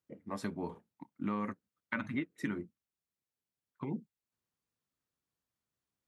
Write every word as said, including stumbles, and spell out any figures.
No se pudo. Los Karate Kid sí lo vi. ¿Cómo?